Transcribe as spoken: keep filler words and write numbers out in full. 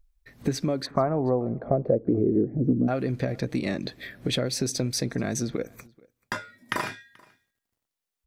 The smug's final rolling contact behavior has a loud impact at the end, which our system synchronizes with.